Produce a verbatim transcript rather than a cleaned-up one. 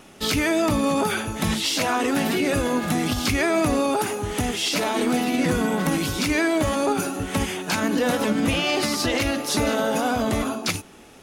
You, shawty with you, with you, shawty with you, with you, under the mistletoe.